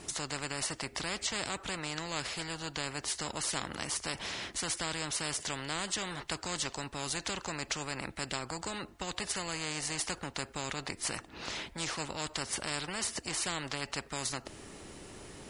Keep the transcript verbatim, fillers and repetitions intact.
devetsto devedeset treće. a preminula hiljadu devetsto osamnaeste. Sa starijom sestrom Nađom, također kompozitorkom i čuvenim pedagogom, poticala je iz istaknute porodice. Njihov otac Ernest i sam dete poznat